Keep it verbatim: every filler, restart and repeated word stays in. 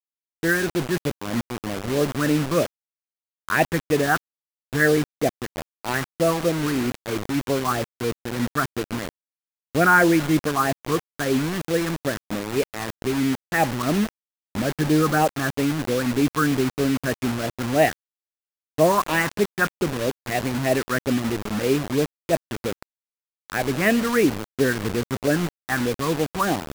Theoretical Discipline is an award-winning book. I picked it up very skeptical. I seldom read a Deeper Life book that impresses me. When I read Deeper Life books, they usually impress me as being pablum, much ado about nothing, going deeper and deeper and touching less and less. So I picked up the book, having had it recommended to me, with skepticism. I began to read The Spirit of the Discipline and was overwhelmed